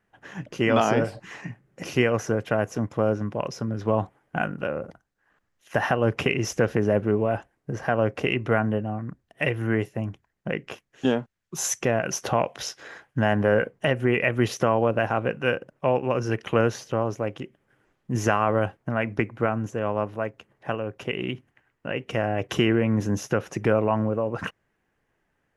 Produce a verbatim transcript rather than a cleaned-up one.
He also Nice. he also tried some clothes and bought some as well. And the the Hello Kitty stuff is everywhere. There's Hello Kitty branding on everything, like Yeah. skirts, tops, and then the, every every store where they have it, that all what is the clothes stores like Zara and like big brands, they all have like Hello Kitty, like uh, key rings and stuff to go along with all the